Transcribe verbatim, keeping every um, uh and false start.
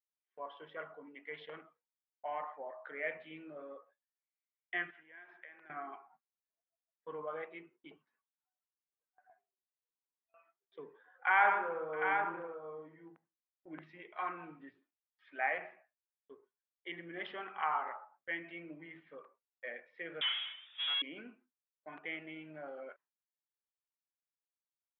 for social communication or for creating uh, influence and uh, propagating it. So as, uh, as uh, you will see on this slide, so illumination are painting with uh, several things containing uh,